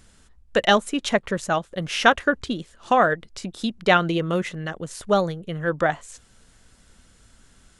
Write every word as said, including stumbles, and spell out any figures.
But Elsie checked herself and shut her teeth hard to keep down the emotion that was swelling in her breast.